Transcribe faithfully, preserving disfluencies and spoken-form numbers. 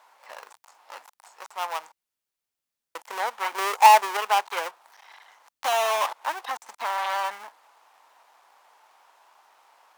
because it's, it's my one. Good to know, Brittany. Abby, what about you? So, I'm a pescatarian.